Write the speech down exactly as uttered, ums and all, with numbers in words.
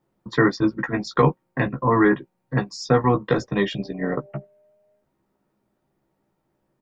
services between Skopje and Ohrid and several destinations in Europe.